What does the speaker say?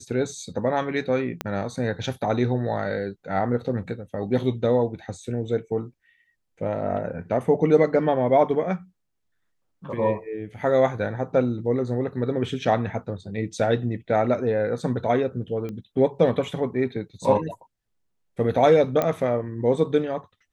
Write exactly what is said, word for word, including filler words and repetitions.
ستريس. طب انا اعمل ايه؟ طيب انا اصلا كشفت عليهم واعمل اكتر من كده، فبياخدوا الدواء وبيتحسنوا زي الفل. فانت عارف هو كل ده بقى اتجمع مع بعضه بقى في اه. في حاجه واحده يعني. حتى اللي بقول لك زي ما بقول لك المدام ما بيشيلش عني، حتى مثلا ايه تساعدني بتاع، لا هي اصلا بتعيط متو- بتتوتر، ما تعرفش تاخد ايه اه. تتصرف، فبتعيط بقى فمبوظه الدنيا اكتر.